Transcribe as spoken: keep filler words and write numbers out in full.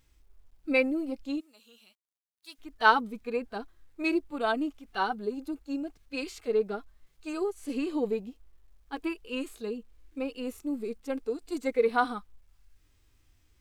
ਮੈਨੂੰ ਯਕੀਨ ਨਹੀਂ ਹੈ ਕੀ ਕਿਤਾਬ ਵਿਕਰੇਤਾ ਮੇਰੀ ਪੁਰਾਣੀ ਕਿਤਾਬ ਲਈ ਜੋ ਕੀਮਤ ਪੇਸ਼ ਕਰੇਗਾ ਕੀ ਉਹ ਸਹੀ ਹੋਵੇਗੀ, ਅਤੇ ਇਸ ਲਈ ਮੈਂ ਇਸ ਨੂੰ ਵੇਚਣ ਤੋਂ ਝਿਜਕ ਰਿਹਾ ਹਾਂ।